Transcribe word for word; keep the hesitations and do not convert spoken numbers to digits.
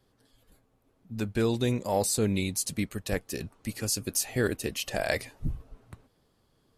The building also needs to be protected because of its heritage tag.